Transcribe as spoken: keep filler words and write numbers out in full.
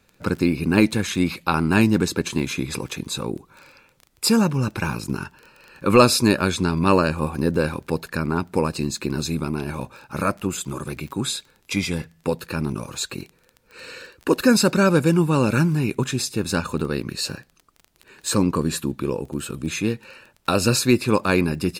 pre tých najťažších a najnebezpečnejších zločincov. Cela bola prázdna, vlastne až na malého hnedého potkana, po latinsky nazývaného Rattus norvegicus, čiže potkan nórsky. Potkan sa práve venoval rannej očiste v záchodovej mise. Slnko vystúpilo o kúsok vyššie a zasvietilo aj na deť